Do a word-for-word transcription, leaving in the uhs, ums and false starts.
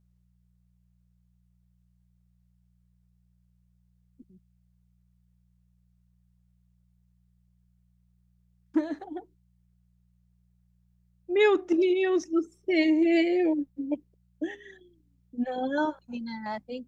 Meu Deus do céu! Não, menina, tem